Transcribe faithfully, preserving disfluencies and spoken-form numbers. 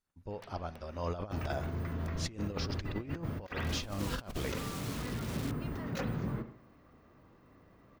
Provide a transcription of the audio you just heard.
Bo abandonó la banda, siendo sustituido por Sean Harley.